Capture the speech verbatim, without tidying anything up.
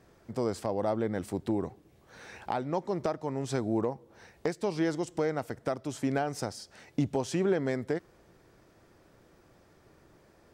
desfavorable en el futuro. Al no contar con un seguro, estos riesgos pueden afectar tus finanzas y posiblemente